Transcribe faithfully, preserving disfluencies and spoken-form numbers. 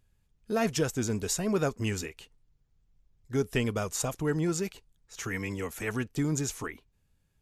Life just isn't the same without music. Good thing about software music? Streaming your favorite tunes is free.